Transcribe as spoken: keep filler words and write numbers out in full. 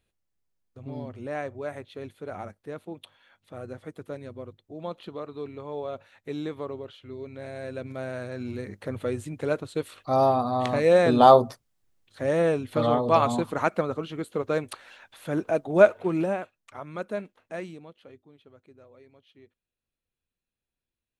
دمار، مم. لاعب واحد شايل فرق على كتافه. فده في حتة تانية برضه. وماتش برضه اللي هو الليفر وبرشلونة لما ال- كانوا فايزين ثلاثة صفر. اه اه في خيال. العودة. خيال في فازوا العودة اه. اربعة صفر حتى ما دخلوش اكسترا تايم. فالاجواء كلها عامة، اي ماتش هيكون شبه كده او اي ماتش